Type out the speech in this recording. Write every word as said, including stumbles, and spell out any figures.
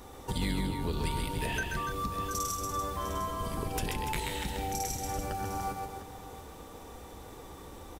You will lead. You will take.